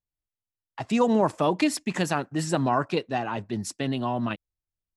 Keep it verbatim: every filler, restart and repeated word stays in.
I feel more focused because I, this is a market that I've been spending all my